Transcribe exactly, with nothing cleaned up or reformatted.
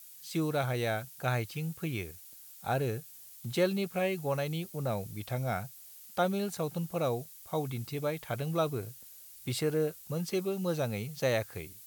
जिउ राहाया गाहायथिं फैयो आरो जेलनिफ्राय गनायनि उनाव बिथाङा तामिल सावथुनफोराव फाव दिन्थिबाय थादोंब्लाबो बिसोरो मोनसेबो मोजाङै जायाखै।